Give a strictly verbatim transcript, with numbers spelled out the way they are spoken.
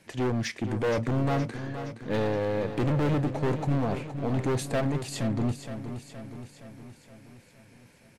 ettiriyormuş gibi veya bundan e, benim böyle bir korkum var. Onu göstermek için bunu